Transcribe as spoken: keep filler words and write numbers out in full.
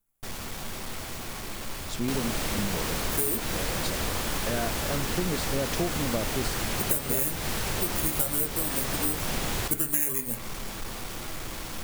Sweden and Norway. Mm. Uh, and the thing is, they are talking about this. Okay.